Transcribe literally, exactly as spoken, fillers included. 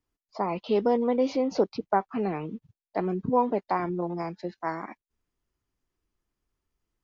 สายเคเบิลไม่ได้สิ้นสุดที่ปลั๊กผนัง แต่มันพ่วงไปตามโรงงานไฟฟ้า